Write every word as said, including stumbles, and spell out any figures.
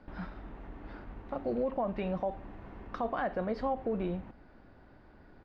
ถ้ากูพูดความจริงเขาเขาก็อาจจะไม่ชอบกูดี